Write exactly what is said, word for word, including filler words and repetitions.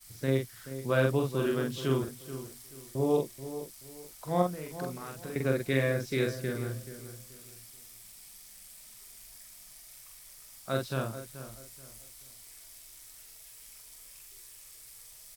से वैभव सूर्यवंशु, वो कौन एक मात्रे करके है सीएसके में। अच्छा।